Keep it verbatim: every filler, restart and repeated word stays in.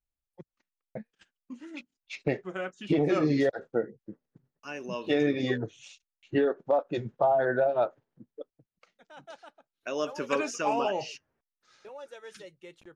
Perhaps you should come. You're, I love Kennedy, you're, you're fucking fired up. I love no to vote so all. much. No one's ever said get your